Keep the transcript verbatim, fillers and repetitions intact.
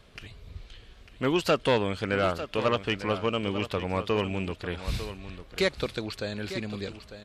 Me gusta todo en general, gusta todas todo las películas buenas me gusta, como a todo el mundo creo. ¿Qué actor te gusta en el cine mundial?